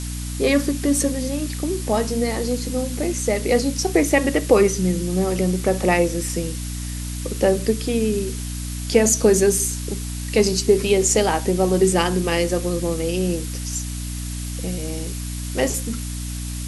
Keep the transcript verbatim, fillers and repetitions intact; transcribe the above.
E aí eu fico pensando, gente, como pode, né? A gente não percebe. A gente só percebe depois mesmo, né? Olhando pra trás, assim. O tanto que, que as coisas que a gente devia, sei lá, ter valorizado mais em alguns momentos. É, mas